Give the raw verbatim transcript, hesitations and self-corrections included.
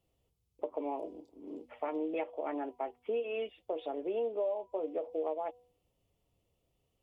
pues como familias juegan al parchís, pues al bingo, pues yo jugaba